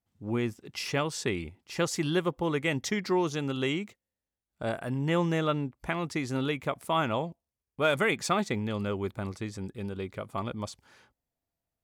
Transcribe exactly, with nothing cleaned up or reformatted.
with Chelsea. Chelsea-Liverpool again, two draws in the league, uh, a nil-nil and penalties in the League Cup final. Well, a very exciting nil-nil with penalties in, in the League Cup final. It must